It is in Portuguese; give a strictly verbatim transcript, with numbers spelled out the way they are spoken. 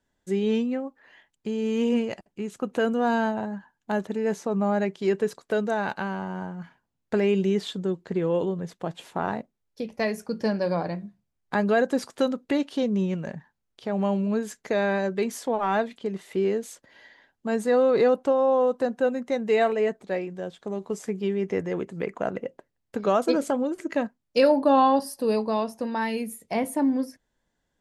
Zinho e, e escutando a, a trilha sonora aqui. Eu tô escutando a, a playlist do Criolo no Spotify. O que que tá escutando agora? Agora eu tô escutando Pequenina, que é uma música bem suave que ele fez, mas eu, eu tô tentando entender a letra ainda. Acho que eu não consegui me entender muito bem com a letra. Tu gosta E- dessa música? Eu gosto, eu gosto, mas essa música.